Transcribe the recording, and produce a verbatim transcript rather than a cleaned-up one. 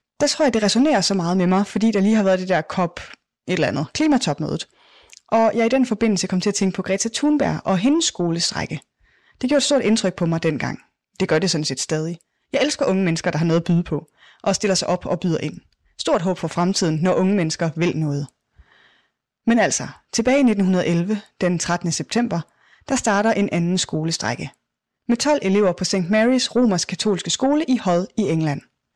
der tror jeg, det resonerer så meget med mig, fordi der lige har været det der COP et eller andet, klimatopmødet. Og jeg i den forbindelse kom til at tænke på Greta Thunberg og hendes skolestrække. Det gjorde et stort indtryk på mig dengang. Det gør det sådan set stadig. Jeg elsker unge mennesker, der har noget at byde på, og stiller sig op og byder ind. Stort håb for fremtiden, når unge mennesker vil noget. Men altså, tilbage i nitten elleve, den trettende september, der starter en anden skolestrække. Med tolv elever på Saint Mary's romersk katolske skole i Hull i England.